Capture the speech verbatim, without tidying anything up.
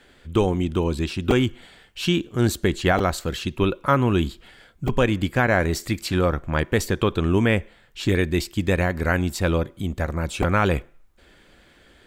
două mii douăzeci și doi și, în special, la sfârșitul anului, după ridicarea restricțiilor mai peste tot în lume și redeschiderea granițelor internaționale.